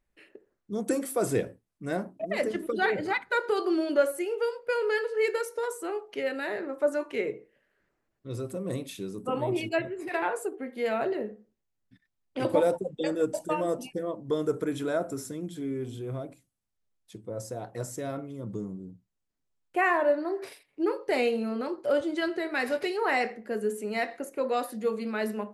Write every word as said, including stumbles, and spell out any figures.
Não tem o que fazer, né? Não é, tipo, que fazer. Já, já que tá todo mundo assim, vamos pelo menos rir da situação, porque, né? Vai fazer o quê? Exatamente, exatamente. Vamos rir da desgraça, porque, olha... E qual é a tua banda? Tu tem uma, tu tem uma banda predileta, assim, de, de rock? Tipo, essa é a, essa é a minha banda. Cara, não, não tenho. Não, hoje em dia não tenho mais. Eu tenho épocas, assim, épocas que eu gosto de ouvir mais uma